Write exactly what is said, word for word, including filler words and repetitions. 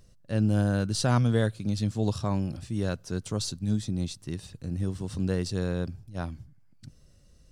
En uh, de samenwerking is in volle gang via het uh, Trusted News Initiative. En heel veel van deze ja,